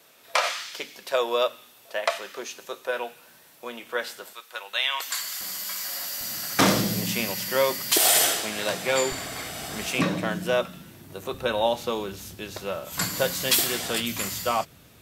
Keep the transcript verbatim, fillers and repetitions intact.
kick the toe up to actually push the foot pedal. When you press the foot pedal down, the machine will stroke. When you let go, the machine turns up. The foot pedal also is, is uh, touch sensitive, so you can stop